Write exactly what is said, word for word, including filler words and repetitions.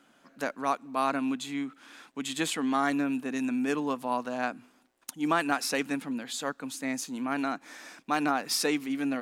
that rock bottom, would you would you just remind them that in the middle of all that, you might not save them from their circumstance, and you might not might not save even their